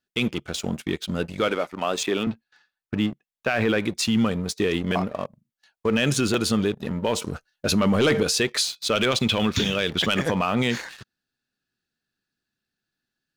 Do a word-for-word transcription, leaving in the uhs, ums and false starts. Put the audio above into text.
enkeltpersonsvirksomheder. De gør det i hvert fald meget sjældent, fordi der er heller ikke et team at investere i, men og, på den anden side, så er det sådan lidt, jamen, vores, altså man må heller ikke være seks, så er det også en tommelfingerregel, hvis man er for mange, ikke?